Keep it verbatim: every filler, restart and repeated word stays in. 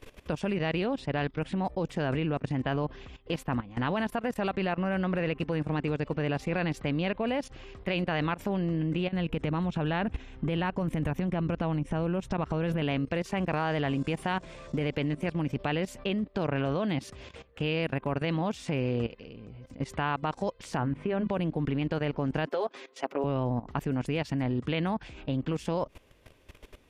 Solidario será el próximo ocho de abril, lo ha presentado esta mañana. Buenas tardes, te habla Pilar Nuero en nombre del equipo de informativos de COPE de la Sierra en este miércoles treinta de marzo, un día en el que te vamos a hablar de la concentración que han protagonizado los trabajadores de la empresa encargada de la limpieza de dependencias municipales en Torrelodones, que recordemos eh, está bajo sanción por incumplimiento del contrato. Se aprobó hace unos días en el Pleno e incluso